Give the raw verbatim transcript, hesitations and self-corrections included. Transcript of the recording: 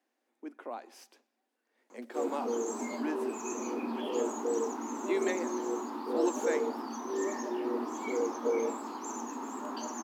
with Christ and come up risen with Him. New man, full of faith.